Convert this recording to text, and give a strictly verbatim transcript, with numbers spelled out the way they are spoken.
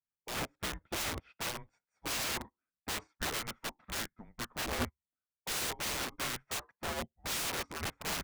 Auf dem Plan stand zwar, dass wir eine Vertretung bekommen, aber de facto war es eine